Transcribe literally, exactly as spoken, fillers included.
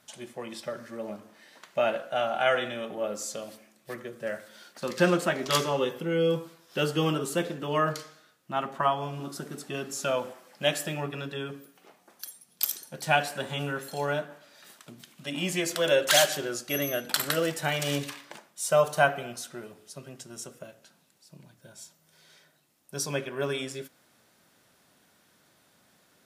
before you start drilling. But uh, I already knew it was, so we're good there. So the pin looks like it goes all the way through. Does go into the second door. Not a problem. Looks like it's good. So next thing we're going to do, attach the hanger for it. The easiest way to attach it is getting a really tiny self-tapping screw, something to this effect, something like this. This will make it really easy.